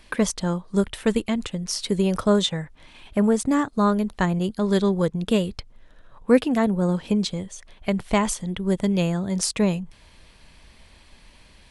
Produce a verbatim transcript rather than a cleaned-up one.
Kristo looked for the entrance to the enclosure and was not long in finding a little wooden gate, working on willow hinges and fastened with a nail and string.